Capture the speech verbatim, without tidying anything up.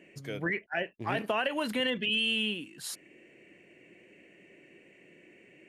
It's good. Re- I, mm-hmm. I thought it was gonna be